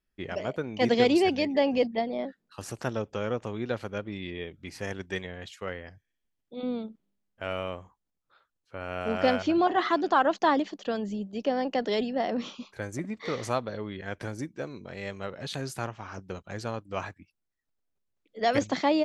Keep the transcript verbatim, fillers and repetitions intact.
هي ب عامة دي كانت بتبقى غريبة مسلية جدًا، جدا، جدًا يعني. خاصة لو الطيارة طويلة، فده بي... بيسهل الدنيا شوية يعني. إمم. اه. ف وكان في مرّة حد اتعرّفت عليه في ترانزيت، دي كمان كانت غريبة أوي. ترانزيت دي بتبقى صعبة قوي. انا ترانزيت ده م- يعني ما بقاش عايز اتعرف على حد، ببقى عايز اقعد لوحدي. لأ بس بجد. تخيّل